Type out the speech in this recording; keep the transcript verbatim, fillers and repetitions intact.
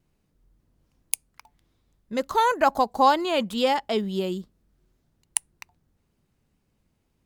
Me kɔn dɔ kɔkɔɔ ne adua awia yi.